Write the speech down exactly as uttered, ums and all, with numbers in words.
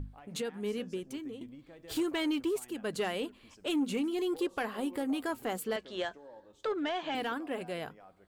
जब मेरे बेटे ने ह्यूमैनिटीज के बजाय इंजीनियरिंग की पढ़ाई करने का फैसला किया तो मैं हैरान रह गया।